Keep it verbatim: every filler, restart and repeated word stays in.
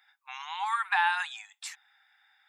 more value to